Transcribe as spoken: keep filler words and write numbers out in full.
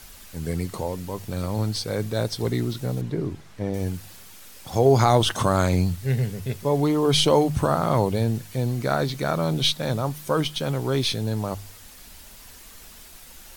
And then he called Bucknell and said that's what he was going to do. And whole house crying. But we were so proud. And, and guys, you got to understand, I'm first generation in my